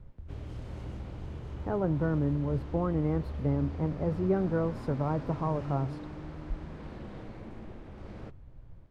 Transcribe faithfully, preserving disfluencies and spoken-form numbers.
Helen Berman was born in Amsterdam and as a young girl survived the Holocaust.